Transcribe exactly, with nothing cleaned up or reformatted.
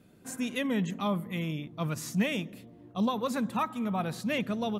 It's the image of a, of a snake. Allah wasn't talking about a snake. Allah was